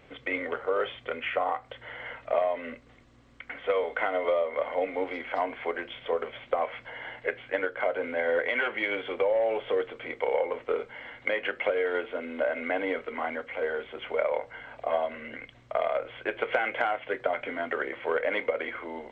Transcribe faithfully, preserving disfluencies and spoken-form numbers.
is being rehearsed and shot. Um, so kind of a, a home movie, found footage sort of stuff. It's intercut in there. Interviews with all sorts of people, all of the major players and, and many of the minor players as well. Um, uh, it's a fantastic documentary for anybody who